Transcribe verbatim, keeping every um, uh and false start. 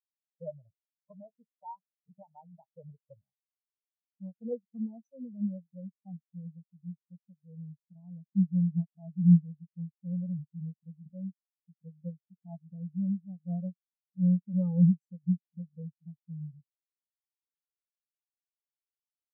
câmera. Como é que está o trabalho da Câmara de Comércio? A Câmara de Comércio é uma das minhas grandes paixões. Eu acabei de chegar na Austrália, quinze anos atrás, no nível de conselheira, no primeiro presidente, o presidente ficava dez anos, e agora eu tenho a honra de ser vice-presidente da Câmara.